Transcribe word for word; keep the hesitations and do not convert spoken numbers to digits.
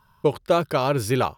پختہ کار ضلع